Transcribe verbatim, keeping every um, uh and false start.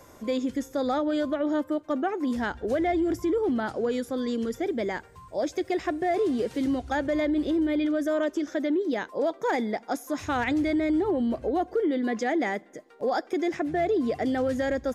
يديه في الصلاة ويضعها فوق بعضها ولا يرسلهما ويصلي مسربلا. واشتكى الحباري في المقابلة من إهمال الوزارة الخدمية وقال: الصحة عندنا النوم وكل المجالات. وأكد الحباري أن وزارة